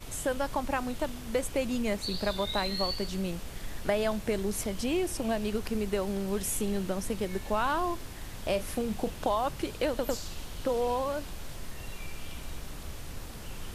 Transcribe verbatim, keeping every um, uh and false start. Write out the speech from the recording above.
começando a comprar muita besteirinha, assim, pra botar em volta de mim. Daí é um pelúcia disso, um amigo que me deu um ursinho não sei o que do qual, é Funko Pop, eu tô...